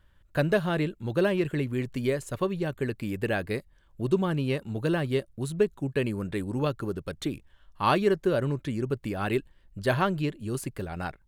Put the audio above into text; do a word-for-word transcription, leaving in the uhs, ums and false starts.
கந்தஹாரில் முகலாயர்களை வீழ்த்திய சஃபவிய்யாக்களுக்கு எதிராக உதுமானிய முகலாய உஸ்பெக் கூட்டணி ஒன்றை உருவாக்குவது பற்றி ஆயிரத்து அறுநூற்று இருபத்தி ஆறில் ஜஹாங்கீர் யோசிக்கலானார்.